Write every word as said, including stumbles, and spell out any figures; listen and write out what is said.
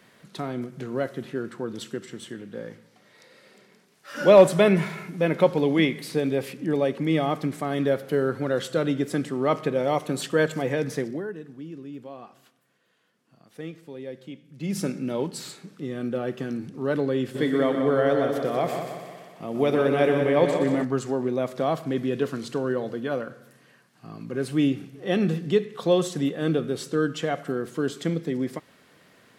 time directed here toward the scriptures here today. Well, it's been been a couple of weeks, and if you're like me, I often find after when our study gets interrupted, I often scratch my head and say, where did we leave off? Uh, thankfully, I keep decent notes, and I can readily figure out where I left off. Uh, whether or not everybody else remembers where we left off may be a different story altogether. Um, but as we end, get close to the end of this third chapter of First Timothy, we find